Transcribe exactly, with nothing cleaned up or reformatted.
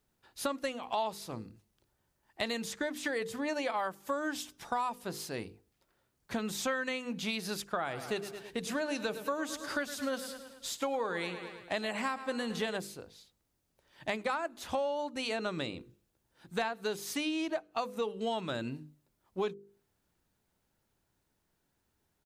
something awesome. And in Scripture, it's really our first prophecy concerning Jesus Christ. It's, it's really the first Christmas story, and it happened in Genesis. And God told the enemy that the seed of the woman would